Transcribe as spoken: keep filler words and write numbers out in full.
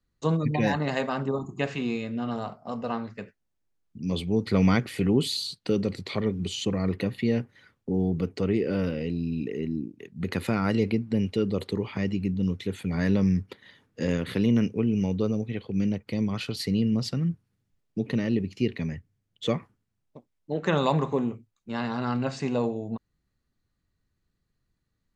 اظن ان انا فكرة. يعني هيبقى عندي وقت كافي ان انا اقدر اعمل كده. مظبوط، لو معاك فلوس تقدر تتحرك بالسرعة الكافية وبالطريقة ال... ال... بكفاءة عالية جدا، تقدر تروح عادي جدا وتلف العالم. آه خلينا نقول الموضوع ده ممكن ياخد منك كام، عشر سنين مثلا، ممكن أقل بكتير كمان، صح؟ ممكن العمر كله. يعني انا عن نفسي لو